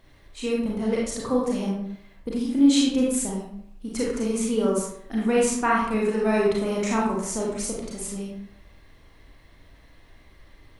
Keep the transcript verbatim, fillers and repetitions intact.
She opened her lips to call to him, but even as she did so, he took to his heels and raced back over the road they had travelled so precipitously.